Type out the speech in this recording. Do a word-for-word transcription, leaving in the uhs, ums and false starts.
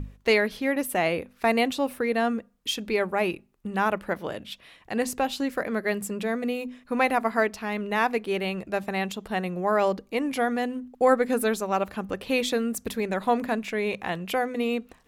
They are here to say financial freedom should be a right, not a privilege, and especially for immigrants in Germany who might have a hard time navigating the financial planning world in German, or because there's a lot of complications between their home country and Germany,